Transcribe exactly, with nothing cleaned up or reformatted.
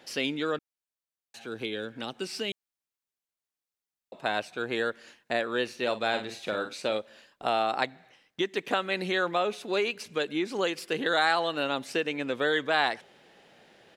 senior pastor here, not the senior pastor here at Ridgedale Baptist Church. So uh, I get to come in here most weeks, but usually it's to hear Alan, and I'm sitting in the very back.